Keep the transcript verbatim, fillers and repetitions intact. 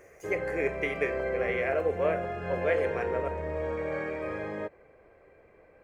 เที่ยงคืนตีหนึ่งอะไรอย่างเงี้ยแล้วผมก็ผมก็เห็นมันแล้วแบบ